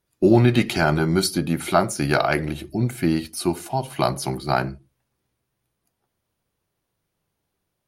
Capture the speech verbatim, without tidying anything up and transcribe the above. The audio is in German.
Ohne die Kerne müsste die Pflanze ja eigentlich unfähig zur Fortpflanzung sein.